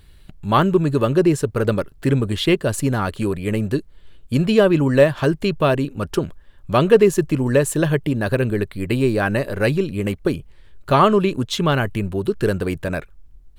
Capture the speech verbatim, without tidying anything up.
மாண்புமிகு வங்கதேசப் பிரதமர் திருமிகு ஷேக் ஹசீனா ஆகியோர் இணைந்து இந்தியாவில் உள்ள ஹல்திபாரி மற்றும் வங்கதேசத்தில் உள்ள சிலஹட்டி நகரங்களுக்கு இடையேயான ரயில் இணைப்பை காணொலி உச்சிமாநாட்டின் போது திறந்து வைத்தனர்.